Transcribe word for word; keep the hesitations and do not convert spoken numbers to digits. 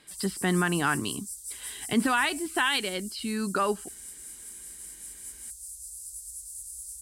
to spend money on me. And so I decided to go for